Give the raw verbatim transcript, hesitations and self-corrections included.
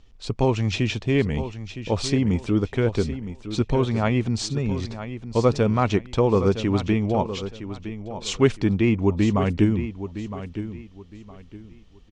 Supposing she should hear me, or see me through the curtain, supposing I even sneezed, or that her magic told her that she was being watched, swift indeed would be my doom.